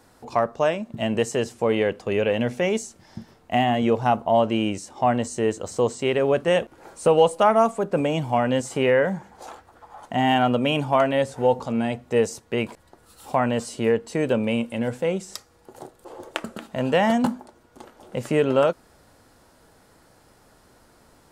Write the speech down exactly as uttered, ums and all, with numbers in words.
CarPlay, and this is for your Toyota interface, and you'll have all these harnesses associated with it. So we'll start off with the main harness here, and on the main harness we'll connect this big harness here to the main interface. And then if you look,